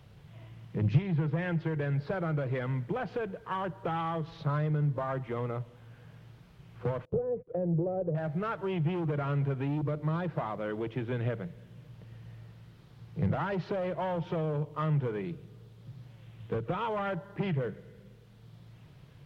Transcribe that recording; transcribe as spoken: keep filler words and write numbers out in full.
And Jesus answered and said unto him, Blessed art thou, Simon Bar-Jonah, for flesh and blood hath not revealed it unto thee, but my Father which is in heaven. And I say also unto thee, that thou art Peter,